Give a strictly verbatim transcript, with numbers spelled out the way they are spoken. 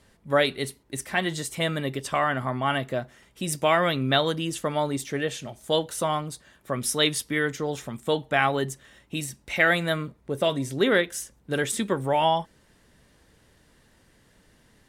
right? It's it's kind of just him and a guitar and a harmonica. He's borrowing melodies from all these traditional folk songs, from slave spirituals, from folk ballads. He's pairing them with all these lyrics that are super raw.